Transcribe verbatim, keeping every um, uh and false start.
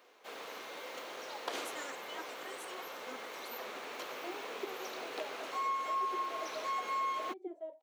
Rechazar